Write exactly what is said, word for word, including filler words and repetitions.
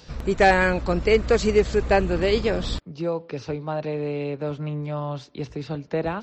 y tan contentos y disfrutando de ellos. Yo, que soy madre de dos niños y estoy soltera,